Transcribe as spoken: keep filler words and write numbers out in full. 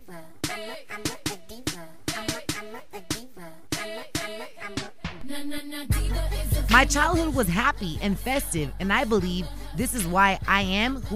diva. I'm a, I'm a, a diva. I'm a, I'm a, a diva. I'm a, I'm a, I'm a. Na, na, na, diva is a My childhood was happy and festive, and I believe this is why I am who